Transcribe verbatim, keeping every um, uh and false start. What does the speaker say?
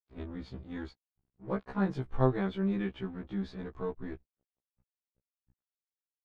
in recent years. What kinds of programs are needed to reduce inappropriate